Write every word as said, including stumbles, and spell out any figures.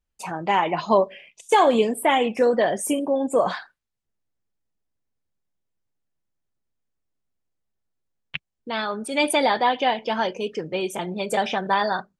强大，然后笑迎下一周的新工作。那我们今天先聊到这儿，正好也可以准备一下，明天就要上班了。